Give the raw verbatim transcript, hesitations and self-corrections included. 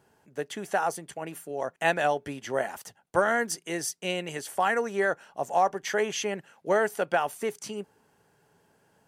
the two thousand twenty-four M L B draft. Burns is in his final year of arbitration, worth about fifteen